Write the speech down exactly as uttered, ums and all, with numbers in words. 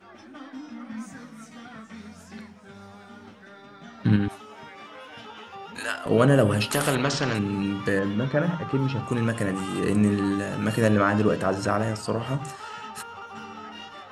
مم. لا، وانا لو هشتغل مثلا بمكنه اكيد مش هتكون المكنه دي، لان المكنه اللي معايا دلوقتي عزيزه عليا الصراحه.